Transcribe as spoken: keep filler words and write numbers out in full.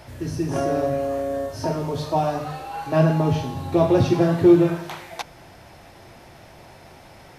This is uh, Sen Almost Fire, Man in Motion. God bless you, Vancouver.